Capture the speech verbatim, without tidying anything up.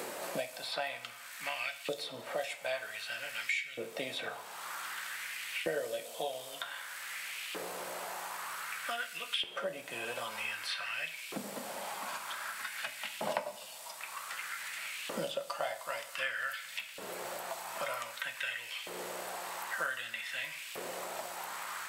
make the same mod. Put some fresh batteries in it. I'm sure that these are fairly old, but it looks pretty good on the inside. There's a crack right there, but I don't think that'll hurt anything.